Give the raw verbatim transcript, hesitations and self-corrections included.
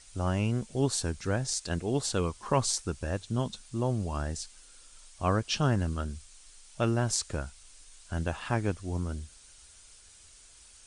Lying also dressed, and also across the bed, not longwise, are a Chinaman, a Lascar, and a haggard woman.